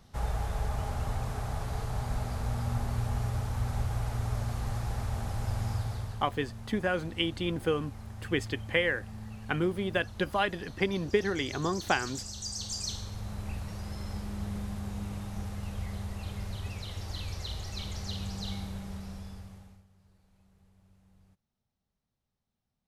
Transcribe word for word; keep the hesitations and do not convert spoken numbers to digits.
Of his two thousand eighteen film Twisted Pair, a movie that divided opinion bitterly among fans.